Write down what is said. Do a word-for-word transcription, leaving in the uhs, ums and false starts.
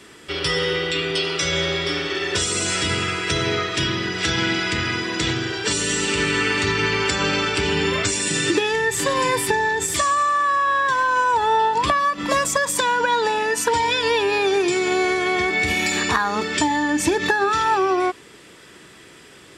Necessarily sweet, I'll pass it on.